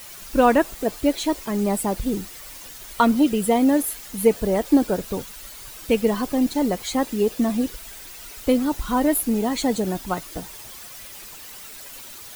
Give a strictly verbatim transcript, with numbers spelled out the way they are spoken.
Product प्रत्यक्षात आणण्यासाठी आम्ही डिझायनर्स जे प्रयत्न करतो ते ग्राहकांच्या लक्षात येत नाहीत तेव्हा फारच निराशाजनक वाटतं.